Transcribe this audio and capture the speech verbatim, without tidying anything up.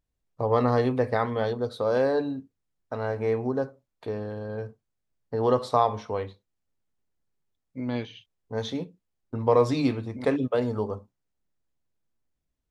طب انا هجيب لك يا عم، هجيب لك سؤال. انا جايبه لك آه، هجيبه لك صعب شويه. ماشي. ماشي. البرازيل بتتكلم بأنهي لغه؟